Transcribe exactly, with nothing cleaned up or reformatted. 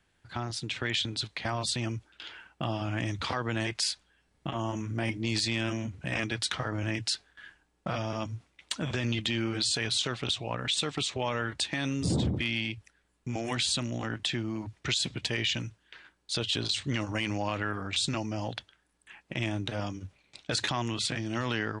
concentrations of calcium uh, and carbonates, um, magnesium and its carbonates, um, than you do as, say, a surface water. Surface water tends to be more similar to precipitation, such as, you know, rainwater or snow melt. And um, as Colin was saying earlier,